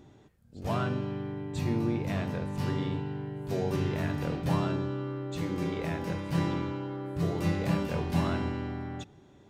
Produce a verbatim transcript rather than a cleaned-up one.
One, two E and a three, four E and a one, two E and a three, four E and a one.